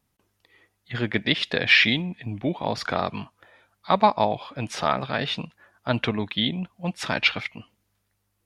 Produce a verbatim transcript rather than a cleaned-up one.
Ihre Gedichte erschienen in Buchausgaben, aber auch in zahlreichen Anthologien und Zeitschriften.